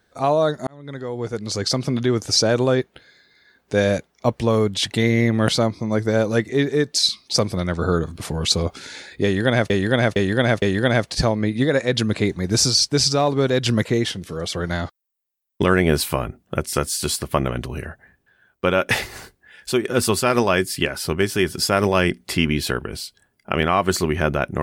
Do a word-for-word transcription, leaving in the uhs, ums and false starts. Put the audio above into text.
I'll, I'm going to go with it. And it's like something to do with the satellite that uploads game or something like that. Like it, it's something I never heard of before. So yeah, you're gonna have, yeah, you're gonna have, yeah, you're gonna have, yeah, you're gonna have to tell me. You got to educate me. This is this is all about edumacation for us right now. Learning is fun. That's that's just the fundamental here. But uh, so uh, so satellites, yes. Yeah, so basically, it's a satellite T V service. I mean, obviously, we had that in